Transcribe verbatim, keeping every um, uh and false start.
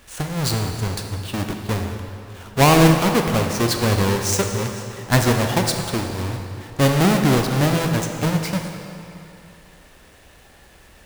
thousands into the cubic yard, while in other places where there is sickness, as in a hospital room, there may be as many as eighty